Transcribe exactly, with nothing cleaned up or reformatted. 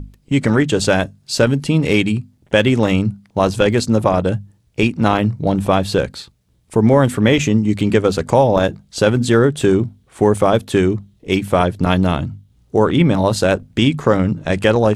You can reach us at seventeen eighty Betty Lane, Las Vegas, Nevada, eight nine one five six. For more information, you can give us a call at seven zero two, four five two, eight five nine nine or email us at b crone at get a life